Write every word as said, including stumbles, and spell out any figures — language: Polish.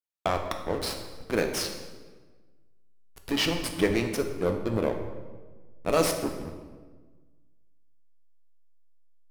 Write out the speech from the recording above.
Akros, Grecja. W tysiąc dziewięćset piątym roku. Rasputin